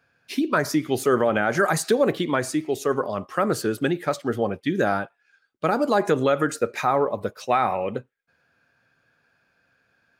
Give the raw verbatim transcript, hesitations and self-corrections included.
keep my S Q L Server on Azure. I still want to keep my S Q L Server on premises. Many customers want to do that, but I would like to leverage the power of the cloud